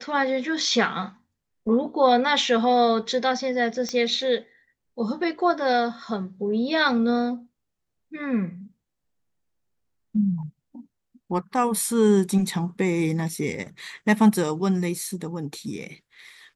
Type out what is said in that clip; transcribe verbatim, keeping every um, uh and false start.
突然间就想，如果那时候知道现在这些事，我会不会过得很不一样呢？嗯。嗯，我倒是经常被那些来访者问类似的问题耶。